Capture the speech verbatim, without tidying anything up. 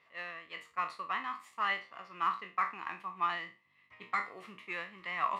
äh, jetzt gerade zur Weihnachtszeit, also nach dem Backen einfach mal die Backofentür hinterher offen